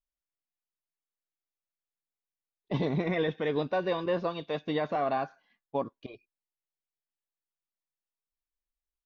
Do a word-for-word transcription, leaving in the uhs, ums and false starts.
Les preguntas de dónde son, entonces tú ya sabrás por qué.